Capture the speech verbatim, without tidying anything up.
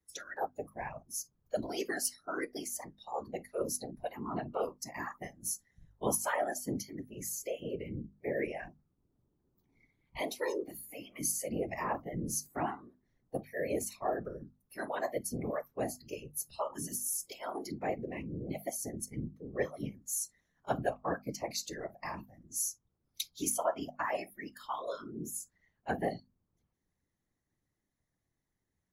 stirred up the crowds. The believers hurriedly sent Paul to the coast and put him on a boat to Athens, while Silas and Timothy stayed in Berea. Entering the famous city of Athens from the Piraeus harbor, through one of its northwest gates, Paul was astounded by the magnificence and brilliance of the architecture of Athens. He saw the ivory columns of the